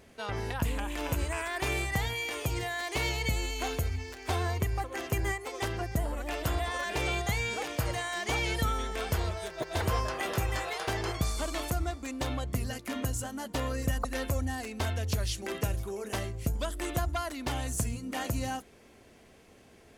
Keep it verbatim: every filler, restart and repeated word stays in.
زنه دایره دیده و نیمده چشمو در گره وقتی دبری من زندگی